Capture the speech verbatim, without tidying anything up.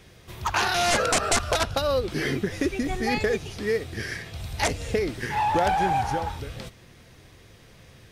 Oh! Yeah, shit. Hey, bro, I just jumped there.